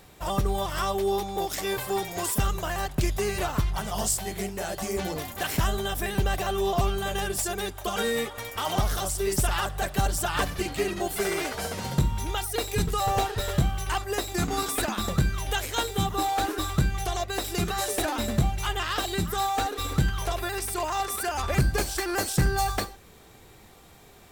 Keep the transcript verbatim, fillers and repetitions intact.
انواع ومخيف ومسميات كتيرة. انا اصلي جن قديم، دخلنا في المجال وقلنا نرسم الطريق. الخص في سعادتك ارزع اديك المفيد. ماسك جيتار قابلتني موسع، دخلنا بار طلبت لي مسع. انا عقلي طار طب قيس وهزع. الدبش اللي بشلك